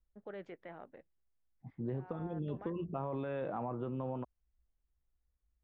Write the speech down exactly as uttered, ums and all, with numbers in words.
করে যেতে হবে। যেহেতু আমি আহ তোমার নতুন, তাহলে আমার জন্য মনে